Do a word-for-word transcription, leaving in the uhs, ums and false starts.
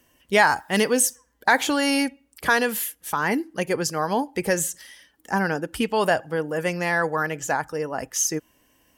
Yeah. And it was actually kind of fine. Like it was normal because I don't know, the people that were living there weren't exactly like super